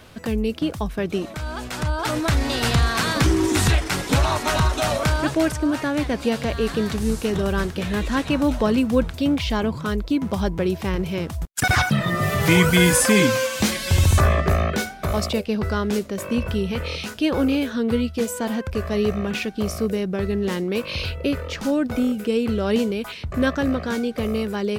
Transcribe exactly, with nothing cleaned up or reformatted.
करने की ऑफर दी। रिपोर्ट्स के मुताबिक अतिया का एक इंटरव्यू के दौरान कहना था कि वो बॉलीवुड किंग शाहरुख खान की बहुत बड़ी फैन है। बीबीसी ऑस्ट्रिया के हुकाम ने तस्दीक की है कि उन्हें हंगरी के सरहद के करीब मशरकी सूबे बर्गनलैंड में एक छोड़ दी गई लॉरी ने नकल मकानी करने वाले